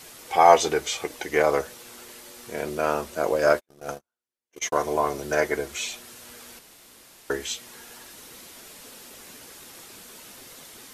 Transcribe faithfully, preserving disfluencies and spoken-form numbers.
positives hooked together, and uh, that way I can uh, just run along the negatives.